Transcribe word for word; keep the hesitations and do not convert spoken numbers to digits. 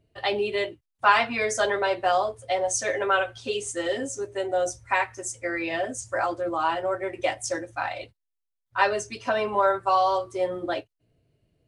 I needed five years under my belt and a certain amount of cases within those practice areas for elder law in order to get certified. I was becoming more involved in like